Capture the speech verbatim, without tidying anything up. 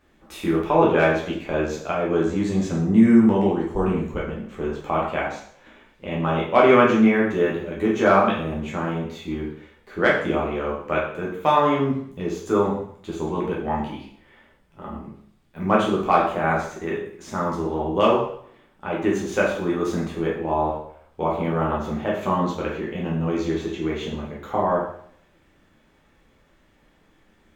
to apologize because I was using some new mobile recording equipment for this podcast. And my audio engineer did a good job in trying to correct the audio, but the volume is still just a little bit wonky. Um, and much of the podcast, it sounds a little low. I did successfully listen to it while walking around on some headphones, but if you're in a noisier situation like a car,